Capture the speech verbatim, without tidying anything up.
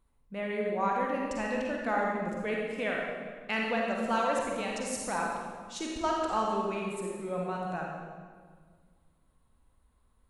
Mary watered and tended her garden with great care, and when the flowers began to sprout, she plucked all the weeds that grew among them.